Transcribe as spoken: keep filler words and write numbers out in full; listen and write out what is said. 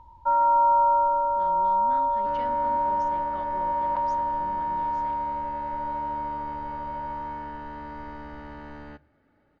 流浪貓喺將軍澳石角路嘅垃圾桶搵野食